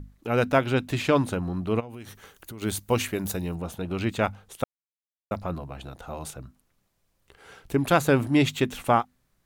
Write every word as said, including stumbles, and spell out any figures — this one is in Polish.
ale także tysiące mundurowych, którzy z poświęceniem własnego życia starali się zapanować nad chaosem. Tymczasem w mieście trwa